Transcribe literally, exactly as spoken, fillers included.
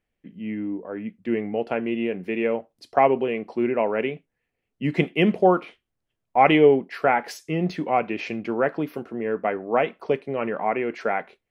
you are doing multimedia and video, it's probably included already. You can import audio tracks into Audition directly from Premiere by right-clicking on your audio track